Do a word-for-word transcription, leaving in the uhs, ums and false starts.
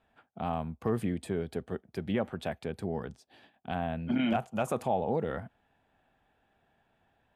um, purview to to to be a protector towards, and mm-hmm. that's that's a tall order.